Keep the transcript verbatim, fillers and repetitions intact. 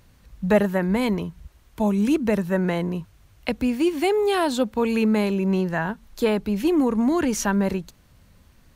Μπερδεμένη. Πολύ μπερδεμένη. Επειδή δεν μοιάζω πολύ με Ελληνίδα και επειδή μουρμούρισα μερικ...